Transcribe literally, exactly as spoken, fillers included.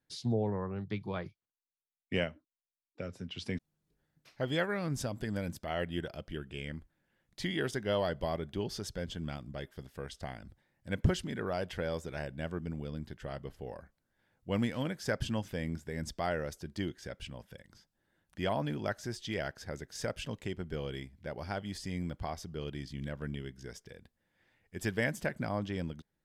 smaller and in a big way. Yeah, that's interesting. Have you ever owned something that inspired you to up your game? Two years ago, I bought a dual suspension mountain bike for the first time, and it pushed me to ride trails that I had never been willing to try before. When we own exceptional things, they inspire us to do exceptional things. The all-new Lexus G X has exceptional capability that will have you seeing the possibilities you never knew existed. Its advanced technology and